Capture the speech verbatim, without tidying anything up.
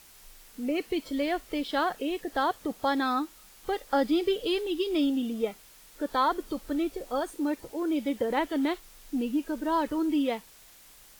में पिछले हफ्ते शा एह् कताब तुप्पा ना आं पर अजें बी एह् मिगी नेईं मिली ऐ। कताब तुप्पने च असमर्थ होने दे डरै कन्नै मिगी घबराट होंदी ऐ।